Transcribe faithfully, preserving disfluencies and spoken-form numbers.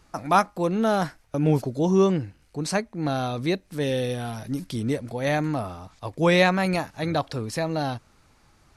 Tặng bác cuốn uh, Mùi của Cố Hương, cuốn sách mà viết về uh, những kỷ niệm của em ở ở quê em anh ạ. Anh đọc thử xem là